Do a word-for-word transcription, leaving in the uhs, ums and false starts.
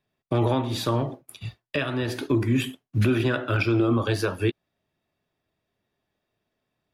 En grandissant, Ernest Auguste devient un jeune homme réservé.